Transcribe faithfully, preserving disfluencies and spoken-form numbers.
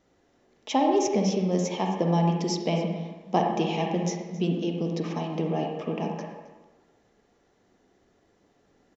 Chinese consumers have the money to spend, but they haven't been able to find the right product.